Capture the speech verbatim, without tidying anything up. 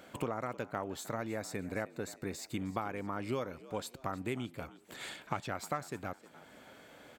Totul arată că Australia se îndreaptă spre schimbare majoră post-pandemică. Aceasta se datorează